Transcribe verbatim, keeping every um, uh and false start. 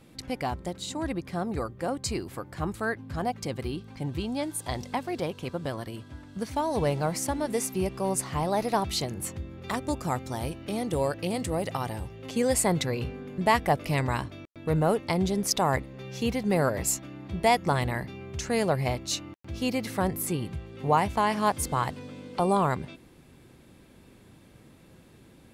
pickup that's sure to become your go-to for comfort, connectivity, convenience, and everyday capability. The following are some of this vehicle's highlighted options: Apple CarPlay and or Android Auto, keyless entry, backup camera, remote engine start, heated mirrors, bed liner, trailer hitch, heated front seat, Wi-Fi hotspot, alarm.